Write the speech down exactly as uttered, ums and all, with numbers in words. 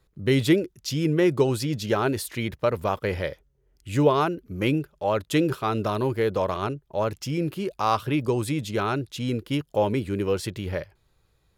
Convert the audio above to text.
Beijing, چین میں Guozijian street پر واقع ہے، یوآن، منگ اور چنگ خاندانوں کے دوران اور چین کی آخری گؤزیجیان چین کی قومی یونیورسٹی ہے۔